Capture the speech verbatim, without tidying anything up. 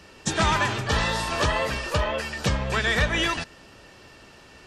Started. Whenever you